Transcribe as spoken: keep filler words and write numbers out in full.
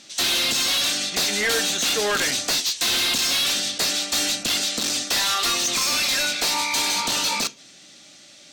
You can hear it distorting.